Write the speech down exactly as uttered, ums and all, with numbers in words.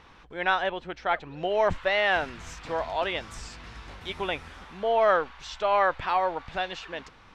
we are now able to attract more fans to our audience, equaling more star power replenishment